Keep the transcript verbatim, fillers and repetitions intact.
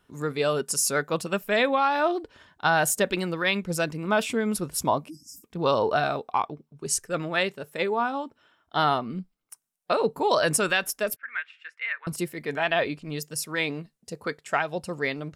reveal it's a circle to the Feywild. Uh, stepping in the ring, presenting the mushrooms with a small gift will uh, whisk them away to the Feywild. Um, oh, cool. And so that's that's pretty much just it. Once you figure that out, you can use this ring to quick travel to random